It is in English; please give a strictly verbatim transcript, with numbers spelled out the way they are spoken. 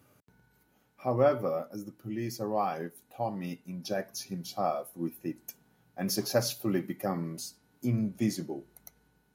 However, as the police arrive, Tommy injects himself with it and successfully becomes invisible.